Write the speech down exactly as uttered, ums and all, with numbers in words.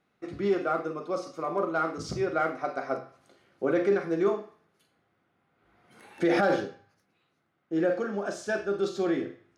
كبير لعند المتوسط في العمر، لعند الصغير، لعند حتى حد. ولكن احنا اليوم في حاجة إلى كل مؤسساتنا الدستورية